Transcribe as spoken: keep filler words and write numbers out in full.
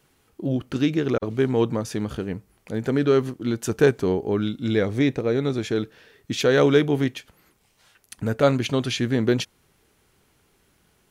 הוא טריגר להרבה מאוד מעשים אחרים. אני תמיד אוהב לצטט או, או להביא את הרעיון הזה של ישעיהו ליבוביץ' נתן בשנות ה-שבעים, בין